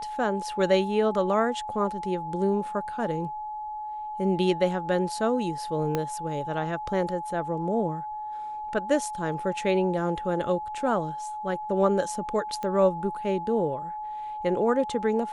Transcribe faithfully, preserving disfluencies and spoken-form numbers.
fence where they yield a large quantity of bloom for cutting. Indeed, they have been so useful in this way that I have planted several more, but this time for training down to an oak trellis, like the one that supports the row of bouquet d'or, in order to bring the